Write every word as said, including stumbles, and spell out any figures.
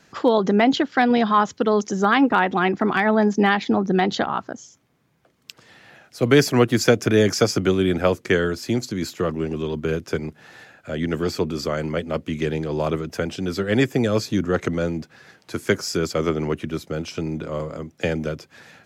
Cool. Dementia-Friendly Hospitals Design Guideline from Ireland's National Dementia Office. So based on what you said today, accessibility in healthcare seems to be struggling a little bit, and uh, universal design might not be getting a lot of attention. Is there anything else you'd recommend to fix this other than what you just mentioned, uh, and that